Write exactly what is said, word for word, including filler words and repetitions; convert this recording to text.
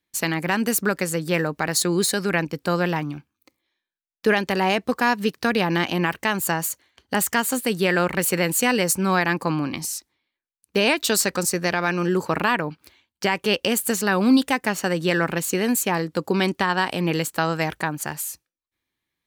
a grandes bloques de hielo para su uso durante todo el año. Durante la época victoriana en Arkansas, las casas de hielo residenciales no eran comunes. De hecho, se consideraban un lujo raro, ya que esta es la única casa de hielo residencial documentada en el estado de Arkansas.